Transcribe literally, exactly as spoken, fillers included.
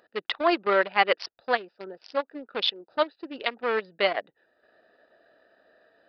The toy bird had its place on the silken cushion close to the Emperor's bed.